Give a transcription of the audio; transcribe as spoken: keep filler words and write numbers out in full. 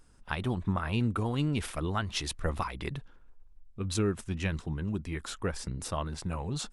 "I don't mind going if a lunch is provided," observed the gentleman with the excrescence on his nose.